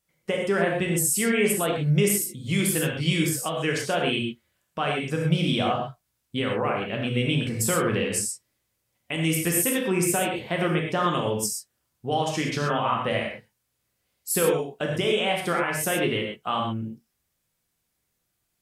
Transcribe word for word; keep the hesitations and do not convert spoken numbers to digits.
that there have been serious like misuse and abuse of their study by the media. Yeah, right. I mean, they mean conservatives. And they specifically cite Heather McDonald's Wall Street Journal op-ed. So a day after I cited it, um,